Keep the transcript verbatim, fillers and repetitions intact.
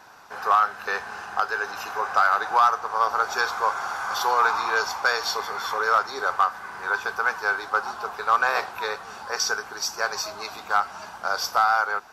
anche a delle difficoltà. A riguardo Papa Francesco suole dire spesso, soleva dire, ma recentemente ha ribadito che non è che essere cristiani significa uh, stare